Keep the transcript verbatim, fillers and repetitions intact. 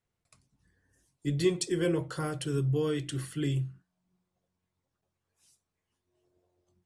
It didn't even occur to the boy to flee.